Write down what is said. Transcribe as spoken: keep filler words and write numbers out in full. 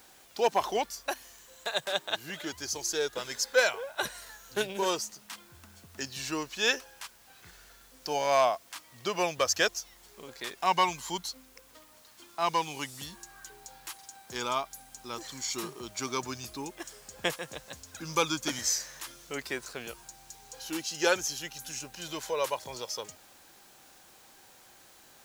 Toi, par contre, vu que tu es censé être un expert du poste et du jeu au pied, tu auras deux ballons de basket, okay. un ballon de foot, un ballon de rugby, et là, la touche euh, Joga Bonito, une balle de tennis. Ok, très bien. Celui qui gagne, c'est celui qui touche le plus de fois la barre transversale.